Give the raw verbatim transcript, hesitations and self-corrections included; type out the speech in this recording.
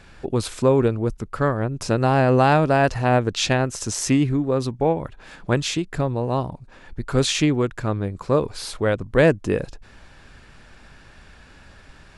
was floating with the current, and I allowed I'd have a chance to see who was aboard when she come along, because she would come in close where the bread did.